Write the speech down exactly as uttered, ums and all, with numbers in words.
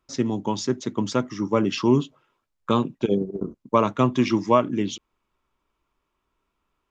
c'est mon concept, c'est comme ça que je vois les choses quand, euh, voilà, quand je vois les